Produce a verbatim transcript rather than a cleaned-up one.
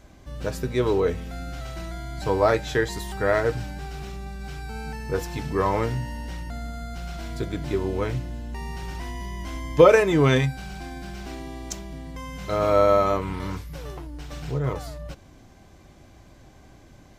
That's the giveaway. So like, share, subscribe. Let's keep growing. It's a good giveaway. But anyway, um, what else?